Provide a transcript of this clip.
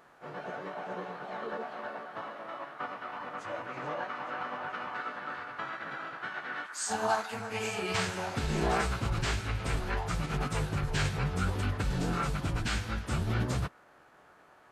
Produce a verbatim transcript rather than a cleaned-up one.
So I can be